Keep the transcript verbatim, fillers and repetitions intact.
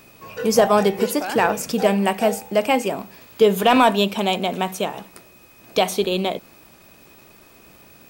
Nous avons de petites classes qui donnent l'occasion de vraiment bien connaître notre matière, d'assurer notre